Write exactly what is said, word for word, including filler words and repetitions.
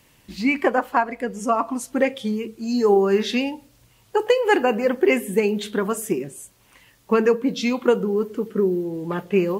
Dica da Fábrica dos Óculos por aqui, e hoje eu tenho um verdadeiro presente para vocês. Quando eu pedi o produto para o Matheus,